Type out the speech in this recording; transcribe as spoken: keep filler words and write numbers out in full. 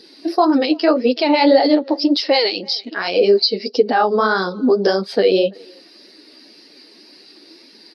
Me formei que eu vi que a realidade era um pouquinho diferente. Aí eu tive que dar uma mudança aí.